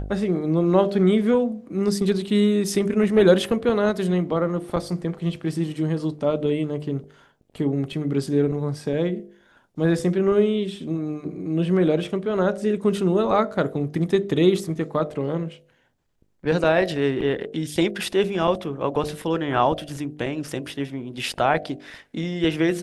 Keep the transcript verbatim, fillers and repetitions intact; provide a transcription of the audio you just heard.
Assim, no, no alto nível, no sentido que sempre nos melhores campeonatos, né? Embora não faça um tempo que a gente precise de um resultado aí, né? Que, que um time brasileiro não consegue. Mas é sempre nos, nos melhores campeonatos e ele continua lá, cara, com trinta e três, trinta e quatro anos. Verdade, e, e- e sempre esteve em alto, igual você falou, né, em alto desempenho, sempre esteve em destaque, e às vezes